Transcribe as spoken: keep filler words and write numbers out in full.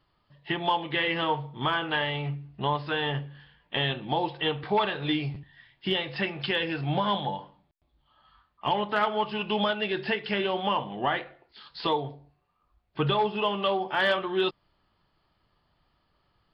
His mama gave him my name, you know what I'm saying? And most importantly, he ain't taking care of his mama. Only thing I want you to do, my nigga, take care of your mama, right? So, for those who don't know, I am the real